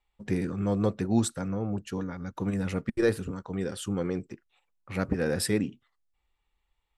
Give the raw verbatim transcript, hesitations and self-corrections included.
te, no, no te gusta, ¿no? Mucho la, la comida rápida. Esta es una comida sumamente rápida de hacer y,